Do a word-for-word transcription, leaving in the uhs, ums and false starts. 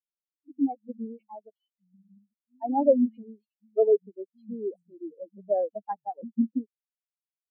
you connect with me as a person. I know that you can relate to this too, Katie, like with the, the fact that like